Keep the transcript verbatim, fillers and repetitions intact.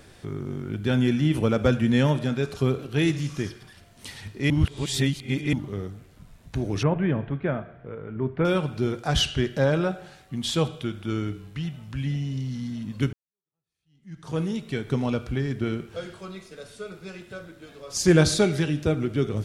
Euh, le dernier livre, La balle du néant, vient d'être réédité. Et, et, et euh, pour aujourd'hui en tout cas, euh, l'auteur de H P L, une sorte de bibli... de uchronique, comment l'appeler de... Uchronique, c'est la seule véritable biographie. C'est la seule véritable biographie.